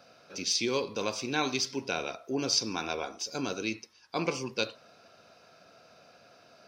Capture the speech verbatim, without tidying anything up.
Repetició de la final disputada una setmana abans a Madrid amb resultat